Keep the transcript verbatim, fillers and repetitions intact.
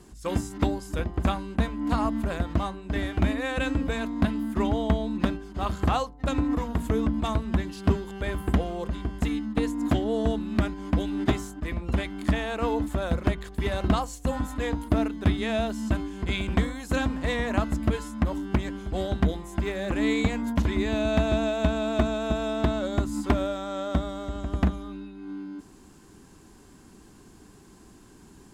Så ståset an dem tapre man, dem Ehren wird entfrommen. Nach altem Brauch füllt man den Schluch, bevor die Zeit ist kommen. Und ist im Dreck heroch verreckt, wir lasst uns nicht verdrießen. In unserem Heer hat's gewiss noch mehr, um uns die Rehen zu schießen.